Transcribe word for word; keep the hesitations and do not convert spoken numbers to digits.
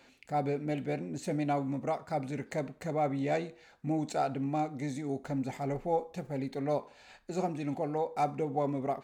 ካብ ሜልበርን ሰሜናዊ ምብራቅ ካብ ዝርከብ ከባቢ ያይ መውፃእ ድማ ግዜኡ ከም ዝሓለፎ ተፈሊጡሎ እዚ ከምዚ ኢሉ እንከሎ ኣብ ደቡባዊ ምብራቅ